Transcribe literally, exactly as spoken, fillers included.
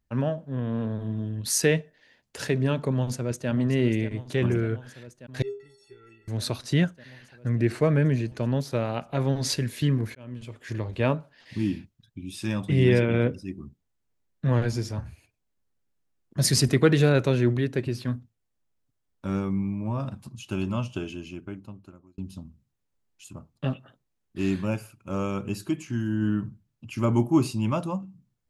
Normalement, on sait très bien comment ça va se terminer et quelles euh, répliques euh, ils vont sortir. Donc des fois même, j'ai tendance à avancer le film au fur et à mesure que je le regarde. Oui, parce que tu sais, entre Et guillemets, ce qui va se euh, passer, quoi. ouais, c'est ça. Parce que c'était quoi déjà? Attends, j'ai oublié ta question. Euh, moi, attends, je t'avais, non, je t'avais- j'ai j'ai pas eu le temps de te la poser, il me semble. Je sais pas. Ah. Et bref, euh, est-ce que tu, tu vas beaucoup au cinéma, toi?